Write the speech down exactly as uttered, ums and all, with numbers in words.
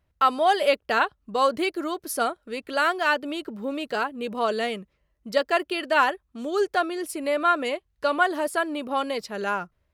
अमोल एकटा बौद्धिक रूपसँ विकलांग आदमीक भूमिका निभौलनि जकर किरदार मूल तमिल सिनेमामे कमल हासन निभौने छलाह।